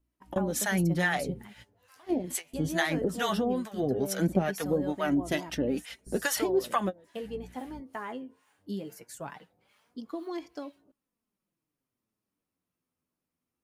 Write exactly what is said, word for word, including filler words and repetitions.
on the same day. I insist his name is not on the walls inside the World War One sanctuary because he was from a... el bienestar mental y el sexual. Y cómo esto